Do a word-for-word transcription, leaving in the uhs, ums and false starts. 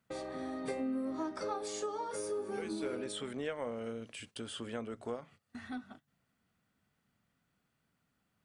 Plus, euh, les souvenirs, euh, tu te souviens de quoi?